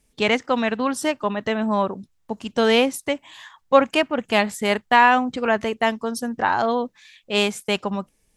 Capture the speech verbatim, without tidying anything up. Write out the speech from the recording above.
¿Quieres comer dulce? Cómete mejor un poquito de este. ¿Por qué? Porque al ser tan un chocolate tan concentrado, este, como